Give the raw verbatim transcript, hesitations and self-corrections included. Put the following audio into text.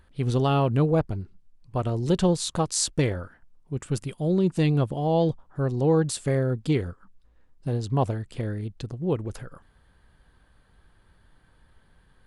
He was allowed no weapon but a little Scots spear, which was the only thing of all her lord's fair gear that his mother carried to the wood with her.